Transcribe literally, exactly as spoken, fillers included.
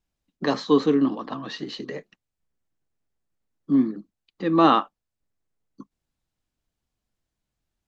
合奏するのも楽しいしで。うん。で、まあ、